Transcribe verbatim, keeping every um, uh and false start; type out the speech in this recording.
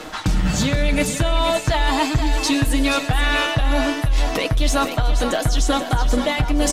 You're a soldier, choosing your battle. Pick yourself up and dust yourself off and back in the